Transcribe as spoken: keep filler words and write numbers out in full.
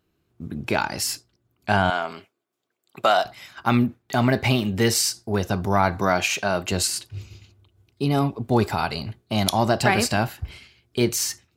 guys. Um, but I'm I'm going to paint this with a broad brush of just, you know, boycotting and all that type right. of stuff. It's